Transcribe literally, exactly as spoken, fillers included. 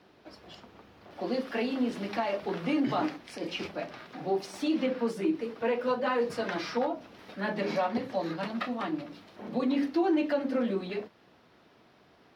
Коли в країні зникає один банк, це ЧП, бо всі депозити перекладаються на що? На Державний фонд гарантування. Бо ніхто не контролює